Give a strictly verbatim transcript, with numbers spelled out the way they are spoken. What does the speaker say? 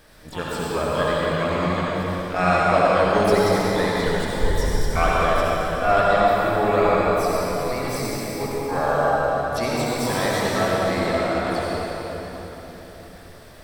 in terms of uh, betting and money. Uh, but I will take some things in terms of this podcast. Uh, and for uh, fantasy football, James Winston actually had a